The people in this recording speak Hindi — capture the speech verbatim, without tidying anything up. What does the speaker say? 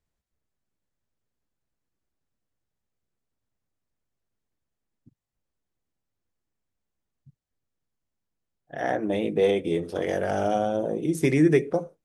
ए, नहीं दे गेम्स वगैरह, ये सीरीज ही देखता हूँ।